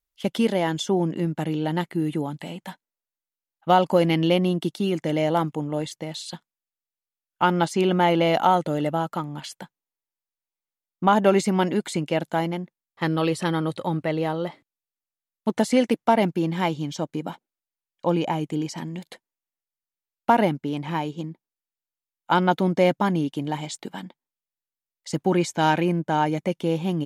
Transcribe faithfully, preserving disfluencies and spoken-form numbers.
ja kireän suun ympärillä näkyy juonteita. Valkoinen leninki kiiltelee lampun loisteessa. Anna silmäilee aaltoilevaa kangasta. Mahdollisimman yksinkertainen, hän oli sanonut ompelijalle, mutta silti parempiin häihin sopiva, oli äiti lisännyt. Parempiin häihin. Anna tuntee paniikin lähestyvän. Se puristaa rintaa ja tekee hengitystä.